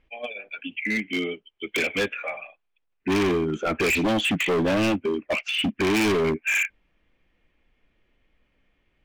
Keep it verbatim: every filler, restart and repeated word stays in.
l'habitude de, de permettre à des intervenants citoyens de participer euh,